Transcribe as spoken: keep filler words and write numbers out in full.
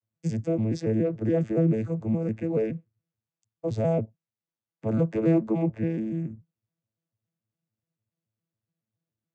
Sí está muy serio, pero ya al final me dijo como de que, güey, o sea, por lo que veo como que